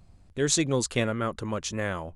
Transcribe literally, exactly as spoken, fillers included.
Their signals can't amount to much now.